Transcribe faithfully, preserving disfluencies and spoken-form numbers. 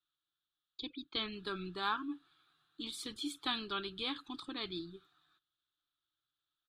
Capitaine d'hommes d'armes, il se distingue dans les guerres contre la Ligue.